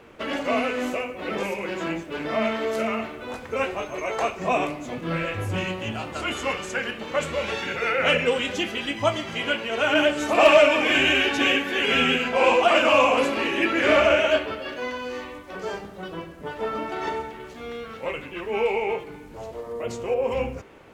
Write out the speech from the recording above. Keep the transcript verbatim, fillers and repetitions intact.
E Luigi Filippo mi fido il mio re. Sta Luigi Filippo ai nostri piedi. Quale vi dirò? Questo